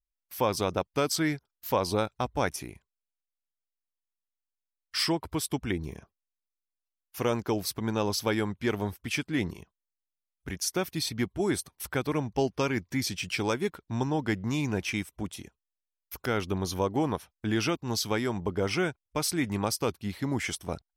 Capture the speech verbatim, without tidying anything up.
Фаза адаптации, фаза апатии. Шок поступления. Франкл вспоминал о своем первом впечатлении. Представьте себе поезд, в котором полторы тысячи человек много дней и ночей в пути. В каждом из вагонов лежат на своем багаже, последнем остатке их имущества,